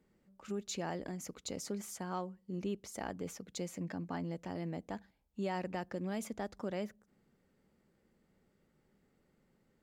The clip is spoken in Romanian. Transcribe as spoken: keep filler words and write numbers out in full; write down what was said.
crucial în succesul sau lipsa de succes în campaniile tale Meta, iar dacă nu l-ai setat corect,